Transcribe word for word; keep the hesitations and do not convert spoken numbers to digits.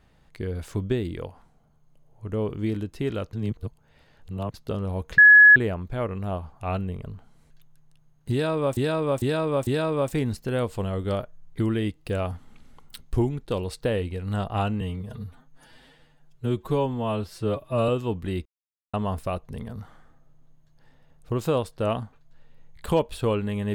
och eh, fobier. Och då vill det till att ni närmstående har kläm på den här andningen. Ja, vad, ja, vad, ja, vad, ja, vad finns det då för några olika punkter eller steg i den här andningen? Nu kommer alltså överblick sammanfattningen. För det första, kroppshållningen i